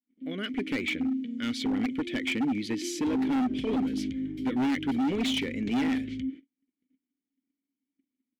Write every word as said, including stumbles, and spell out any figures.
On application, our ceramic protection uses silicone polymers that react with moisture in the air.